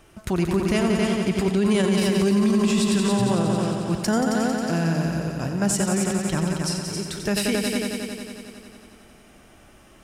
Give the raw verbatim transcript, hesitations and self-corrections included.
Pour les beaux termes et pour donner un effet bonne mine justement euh, au teint, euh, bah, le mascara huile de carotte est tout à fait